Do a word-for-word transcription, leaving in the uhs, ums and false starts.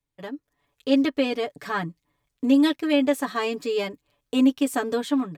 Madam, എന്റെ പേര് ഖാൻ. നിങ്ങൾക്ക് വേണ്ട സഹായം ചെയ്യാൻ എനിക്ക് സന്തോഷമുണ്ട്.